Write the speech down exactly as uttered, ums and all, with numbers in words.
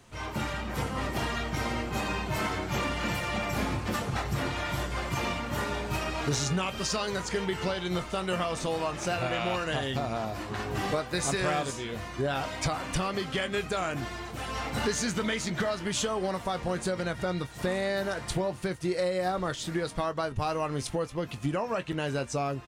This is not the song that's going to be played in the Thunder household on Saturday morning. But this I'm is... I'm proud of you. Yeah, T- Tommy getting it done. This is the Mason Crosby Show, one oh five point seven F M, The Fan, twelve fifty A M. Our studio is powered by the Potawatomi Sportsbook. If you don't recognize that song,